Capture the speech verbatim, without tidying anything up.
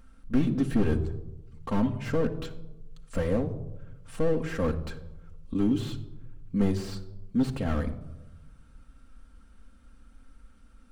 Be defeated, come short, fail, fall short, lose, miss, miscarry.